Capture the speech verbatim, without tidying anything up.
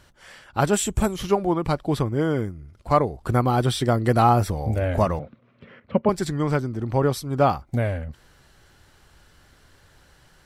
아저씨판 수정본을 받고서는 괄호 그나마 아저씨가 한 게 나아서 네. 괄호 첫 번째 증명사진들은 버렸습니다. 네.